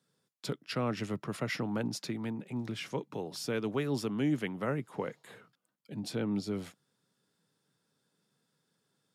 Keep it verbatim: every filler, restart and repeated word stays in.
took charge of a professional men's team in English football. So the wheels are moving very quick in terms of